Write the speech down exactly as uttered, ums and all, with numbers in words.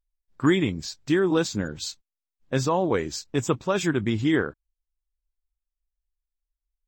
Greetings, dear listeners. As always, it's a pleasure to be here.